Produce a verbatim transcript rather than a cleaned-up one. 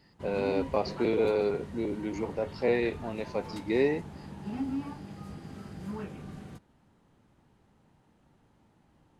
euh, parce que euh, le, le jour d'après, on est fatigué.